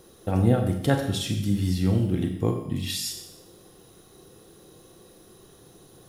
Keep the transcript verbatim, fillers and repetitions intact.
dernière des quatre subdivisions de l'époque du Xi.